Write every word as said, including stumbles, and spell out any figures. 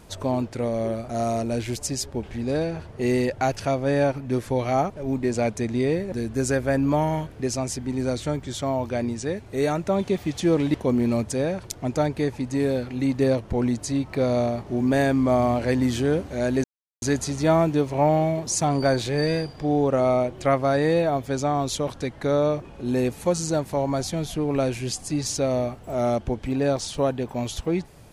contre euh, la justice populaire et à travers des forats ou des ateliers, des, des événements, des sensibilisations qui sont organisés. Et en tant que futur leader communautaire, en tant que futur leader politique euh, ou même euh, religieux, euh, les Les étudiants devront s'engager pour euh, travailler en faisant en sorte que les fausses informations sur la justice euh, euh, populaire soient déconstruites.